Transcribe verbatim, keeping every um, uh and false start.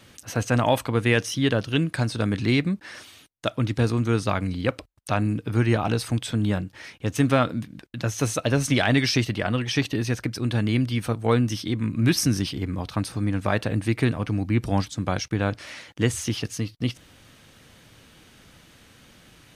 Das heißt, deine Aufgabe wäre jetzt hier da drin, kannst du damit leben? Und die Person würde sagen, yep, dann würde ja alles funktionieren. Jetzt sind wir, das, das, das ist die eine Geschichte. Die andere Geschichte ist, jetzt gibt es Unternehmen, die wollen sich eben, müssen sich eben auch transformieren und weiterentwickeln. Automobilbranche zum Beispiel, da lässt sich jetzt nicht, nicht